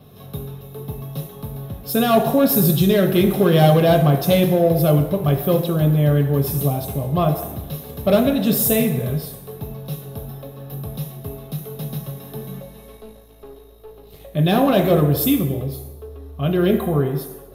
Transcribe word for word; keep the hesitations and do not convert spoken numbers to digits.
So now, of course, as a generic inquiry, I would add my tables, I would put my filter in there, invoices last twelve months. But I'm going to just save this. And now when I go to receivables, under inquiries,